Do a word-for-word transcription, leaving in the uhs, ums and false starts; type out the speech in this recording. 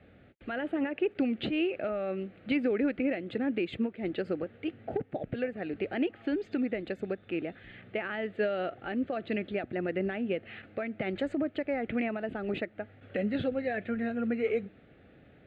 मला सांगा की तुमची जी जोडी होती रंजना देशमुख यांच्यासोबत ती खूप पॉप्युलर झाली होती. अनेक फिल्म्स तुम्ही त्यांच्यासोबत केल्या. ते आज अनफॉर्च्युनेटली आपल्यामध्ये नाही आहेत, पण त्यांच्यासोबतच्या काही आठवणी आम्हाला सांगू शकता? त्यांच्यासोबतच्या आठवणी सांगणं म्हणजे एक